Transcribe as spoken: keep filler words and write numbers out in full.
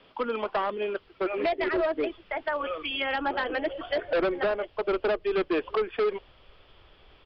كل المتعاملين الاقتصاديين. ماذا عن وظيفة التزوج في رمضان؟ ما نفس رمضان بقدرة ربي لاباس، كل شيء